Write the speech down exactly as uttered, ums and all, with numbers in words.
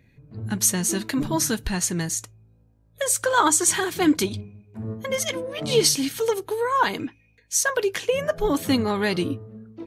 Obsessive-compulsive pessimist. This glass is half empty, and is invidiously full of grime. Somebody clean the poor thing already.